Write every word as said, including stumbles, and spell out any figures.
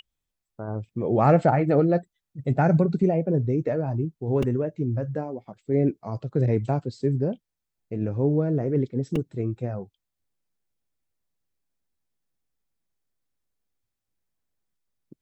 ف- وعارف عايز اقول لك، انت عارف برضو في لعيبه انا اتضايقت قوي عليه وهو دلوقتي مبدع وحرفيا اعتقد هيتباع في الصيف ده، اللي هو اللعيب اللي كان اسمه ترينكاو.